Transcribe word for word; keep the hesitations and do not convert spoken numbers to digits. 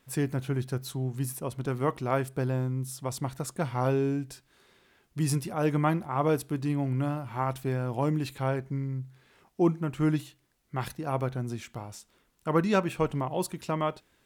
zählt natürlich dazu, wie sieht es aus mit der Work-Life-Balance, was macht das Gehalt, wie sind die allgemeinen Arbeitsbedingungen, ne? Hardware, Räumlichkeiten und natürlich macht die Arbeit an sich Spaß. Aber die habe ich heute mal ausgeklammert.